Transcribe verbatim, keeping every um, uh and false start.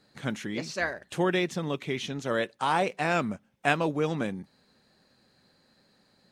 country. Yes, sir. Tour dates and locations are at I am Emma Willmann